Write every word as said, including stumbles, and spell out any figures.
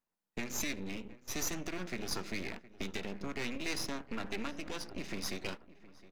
En Sídney se centró en filosofía, literatura inglesa, matemáticas y física.